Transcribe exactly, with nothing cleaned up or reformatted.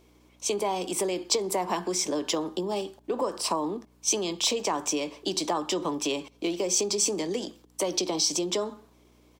现在以色列正在欢呼喜乐中，因为如果从新年吹角节一直到住棚节有一个先知性的例，在这段时间中